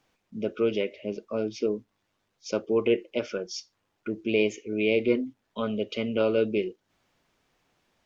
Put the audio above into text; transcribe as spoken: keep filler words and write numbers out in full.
The project has also supported efforts to place Reagan on the ten dollar bill.